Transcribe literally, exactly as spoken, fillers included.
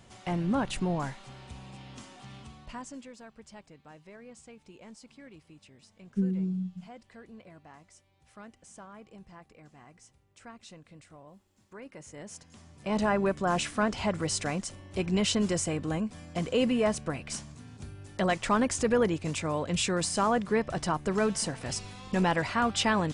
and much more. Passengers are protected by various safety and security features, including head curtain airbags, front side impact airbags, traction control, brake assist, anti-whiplash front head restraints, ignition disabling, and A B S brakes. Electronic stability control ensures solid grip atop the road surface, no matter how challenging